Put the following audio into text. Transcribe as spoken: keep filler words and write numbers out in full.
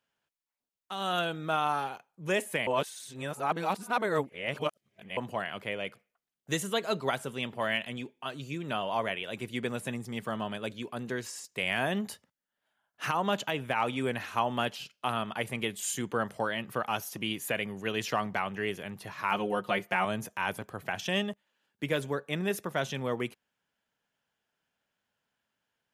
Um, uh, listen, you know, it's not very important, okay? Like, this is, like, aggressively important, and you uh, you know already, like, if you've been listening to me for a moment, like, you understand how much I value and how much um, I think it's super important for us to be setting really strong boundaries and to have a work-life balance as a profession, because we're in this profession where we